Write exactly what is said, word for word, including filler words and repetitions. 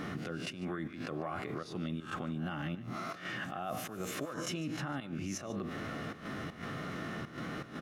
thirteen, where he beat The Rock at WrestleMania twenty-nine. Uh, for the fourteenth time, he's held the